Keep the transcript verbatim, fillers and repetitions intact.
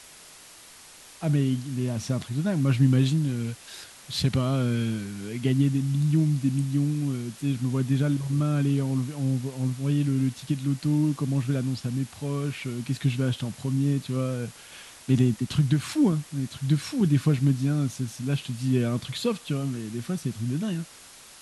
Ah mais, mais c'est un truc de dingue. Moi je m'imagine, euh, je sais pas, euh, gagner des millions, des millions. Euh, tu sais, je me vois déjà le lendemain aller enlever, en- envoyer le, le ticket de loto, comment je vais l'annoncer à mes proches, euh, qu'est-ce que je vais acheter en premier, tu vois. euh. Mais des, des trucs de fou, hein. Des trucs de fou. Des fois je me dis, hein, c'est- c'est- là je te dis un truc soft, tu vois, mais des fois c'est des trucs de dingue, hein.